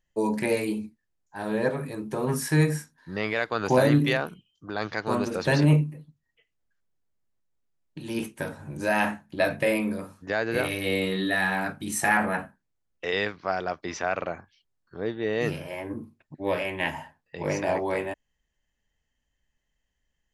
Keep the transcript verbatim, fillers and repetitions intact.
Ok, a ver, entonces, Negra cuando está ¿cuál limpia, blanca cuando cuando está está sucia. ne- listo? Ya, la tengo. Ya, ya, ya. Eh, la pizarra. Epa, la pizarra. Muy bien. Bien, buena, buena, Exacto. buena.